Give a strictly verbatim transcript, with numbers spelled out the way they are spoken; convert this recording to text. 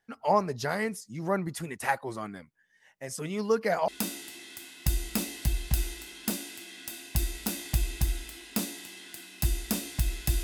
on the Giants, you run between the tackles on them. And so you look at all